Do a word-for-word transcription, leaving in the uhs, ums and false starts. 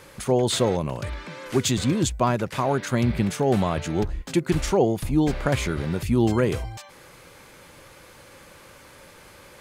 control solenoid, which is used by the powertrain control module to control fuel pressure in the fuel rail.